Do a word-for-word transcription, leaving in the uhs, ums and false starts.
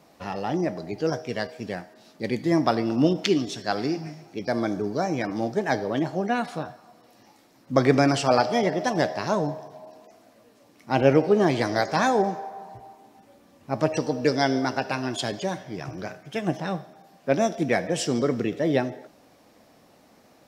halanya begitulah kira-kira. Jadi itu yang paling mungkin sekali kita menduga ya mungkin agamanya khunafah. Bagaimana sholatnya ya kita nggak tahu. Ada rukunnya ya nggak tahu. Apa cukup dengan angkat tangan saja? Ya enggak, kita nggak tahu. Karena tidak ada sumber berita yang